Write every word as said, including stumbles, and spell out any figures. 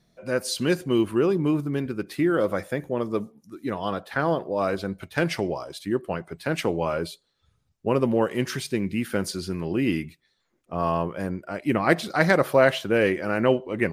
that Smith move really moved them into the tier of, I think, one of the, you know, on a talent wise and potential wise, to your point, potential wise, one of the more interesting defenses in the league. Um, and I, you know, I just, I had a flash today, and I know, again,